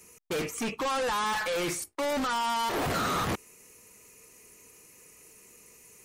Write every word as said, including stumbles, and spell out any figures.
Pepsi Cola, espuma.